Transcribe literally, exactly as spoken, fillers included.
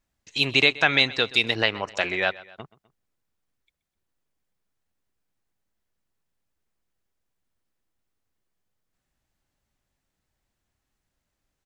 indirectamente obtienes la inmortalidad, ¿no?